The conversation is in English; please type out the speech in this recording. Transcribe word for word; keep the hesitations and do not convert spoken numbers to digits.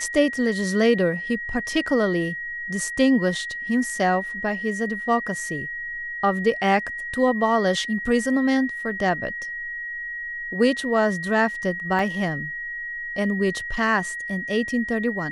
state legislator, he particularly distinguished himself by his advocacy of the act to abolish imprisonment for debt, which was drafted by him and which passed in eighteen thirty-one.